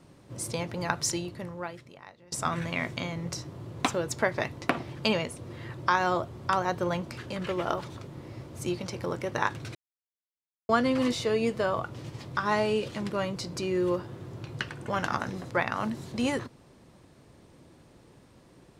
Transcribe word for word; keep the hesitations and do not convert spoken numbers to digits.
Stamping Up so you can write the address on there, and so it's perfect. Anyways, I'll I'll add the link in below so you can take a look at that. One I'm going to show you though, I am going to do one on brown. These